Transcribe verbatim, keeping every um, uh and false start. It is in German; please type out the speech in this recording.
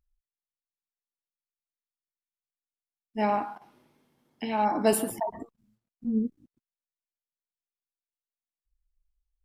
Ja, ja, aber es ist halt,